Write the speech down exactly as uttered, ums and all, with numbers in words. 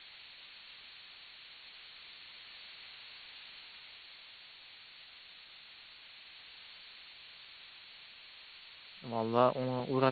Vallahi ona uğraşmak